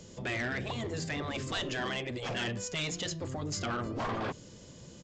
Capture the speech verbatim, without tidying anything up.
Bear, he and his family fled Germany to the United States just before the start of World War Two.